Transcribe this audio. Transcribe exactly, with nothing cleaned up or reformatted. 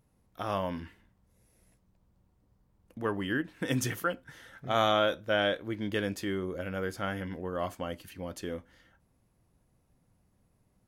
um, we're weird and different, uh, that we can get into at another time or off mic if you want to.